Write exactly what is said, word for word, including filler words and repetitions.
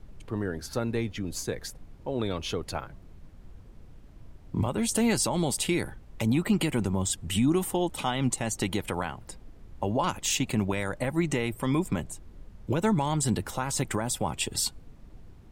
Premiering Sunday, June sixth, only on Showtime. Mother's Day is almost here, and you can get her the most beautiful, time-tested gift around. A watch she can wear every day for Movement. Whether mom's into classic dress watches